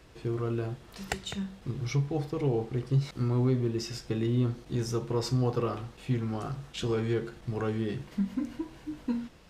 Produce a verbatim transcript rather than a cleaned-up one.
февраля. Это чё? Жопу второго, прикинь. Мы выбились из колеи из-за просмотра фильма «Человек-муравей».